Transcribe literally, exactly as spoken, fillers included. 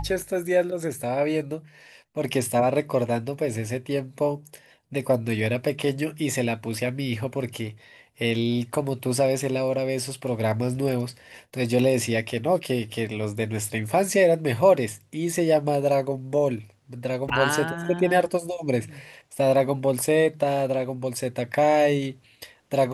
hecho, estos días los estaba viendo porque estaba recordando pues ese tiempo de cuando yo era pequeño y se la puse a mi hijo porque él, como tú sabes, él ahora ve esos programas nuevos. Entonces yo le decía que no, que, que los de nuestra infancia eran mejores y se llama Dragon Ball. Dragon Ball Z, es que tiene Ah, hartos nombres. Está Dragon Ball Z, Dragon Ball Z Kai, Dragon